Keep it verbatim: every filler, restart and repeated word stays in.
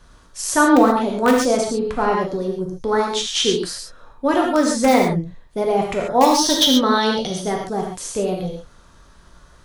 Someone had once asked me privately with blanched cheeks what it was then that after all such a mind as that left standing.